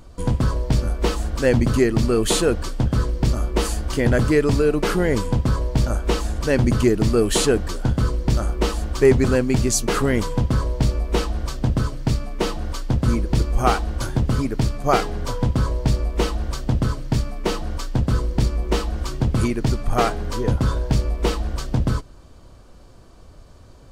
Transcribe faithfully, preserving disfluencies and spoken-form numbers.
Let me get a little sugar. Uh, can I get a little cream? Uh, let me get a little sugar. Uh, baby, let me get some cream. Heat up the pot. Uh, heat up the pot. Uh, heat up the pot. Yeah.